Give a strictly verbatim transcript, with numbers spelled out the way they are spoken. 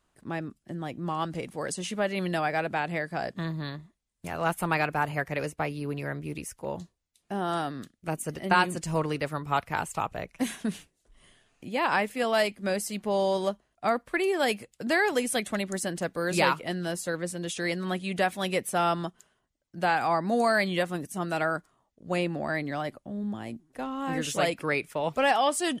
my and like mom paid for it, so she probably didn't even know I got a bad haircut. Mm-hmm. Yeah, the last time I got a bad haircut, it was by you when you were in beauty school. Um, that's a that's you, a totally different podcast topic. Yeah, I feel like most people are pretty like they're at least like twenty percent tippers yeah. like in the service industry, and then like you definitely get some that are more, and you definitely get some that are way more, and you're like, oh my gosh, you're just like, like grateful. But I also